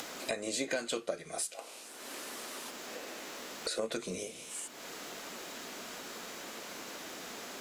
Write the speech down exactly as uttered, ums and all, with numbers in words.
にじかんちょっとありますと。その時に